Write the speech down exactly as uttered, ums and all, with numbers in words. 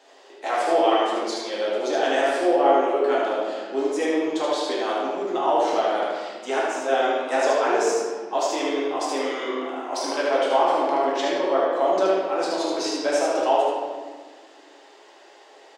hervorragend funktioniert hat, wo sie eine hervorragende Rückhand hat, wo sie einen sehr guten Topspin hat, einen guten Aufschlag hat. Die hat ähm, ja so alles aus dem, aus dem, aus dem Repertoire von Pawlutschenko war gekontert, alles noch so ein bisschen besser drauf